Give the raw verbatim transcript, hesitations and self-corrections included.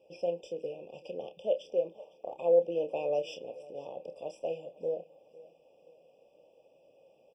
anything to them. I cannot touch them, or I will be in violation of law because they have more